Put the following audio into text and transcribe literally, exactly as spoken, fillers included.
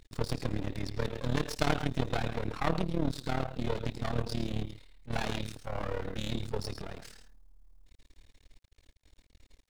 foster communities. But uh, let's start with your background. How did you start your technology life or the InfoSec life?